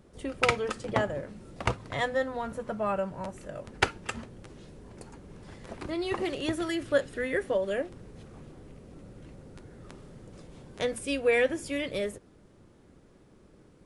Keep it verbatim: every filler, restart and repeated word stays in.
two folders together. And then once at the bottom also. Then you can easily flip through your folder and see where the student is.